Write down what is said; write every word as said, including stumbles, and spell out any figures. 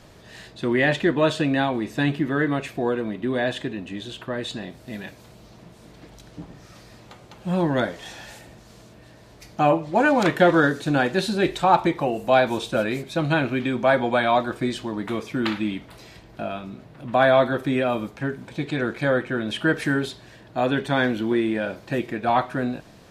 So we ask your blessing now. We thank you very much for it, and we do ask it in Jesus Christ's name. Amen. All right. Uh, what I want to cover tonight, this is a topical Bible study. Sometimes we do Bible biographies where we go through the um, biography of a particular character in the Scriptures. Other times we uh, take a doctrine.